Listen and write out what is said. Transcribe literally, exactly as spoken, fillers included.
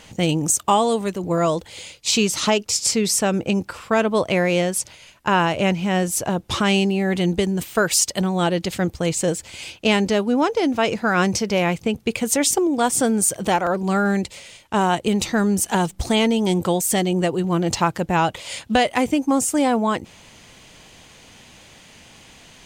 things all over the world. She's hiked to some incredible areas uh, and has uh, pioneered and been the first in a lot of different places. And uh, we wanted to invite her on today, I think, because there's some lessons that are learned uh, in terms of planning and goal setting that we want to talk about. But I think mostly I want